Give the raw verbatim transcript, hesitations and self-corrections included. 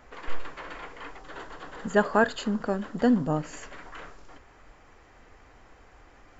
захарченко донбасс